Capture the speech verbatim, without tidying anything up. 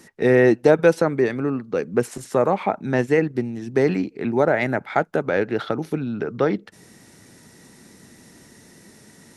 آه، ده مثلا بيعملوا للدايت. بس الصراحة مازال بالنسبة لي الورق عنب حتى بقى خلوف الدايت